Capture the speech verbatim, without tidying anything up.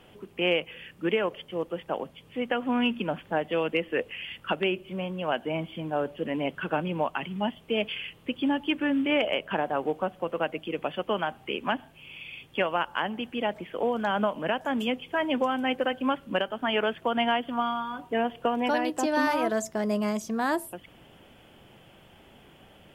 くてグレーを基調とした落ち着いた雰囲気のスタジオです。壁一面には全身が映る、ね、鏡もありまして素敵な気分で体を動かすことができる場所となっています。今日はアンリピラティスオーナーの村田美幸さんにご案内いただきます。村田さん、よろしくお願いします。よろしくお願いいたします。こんにちは、よろしくお願いします。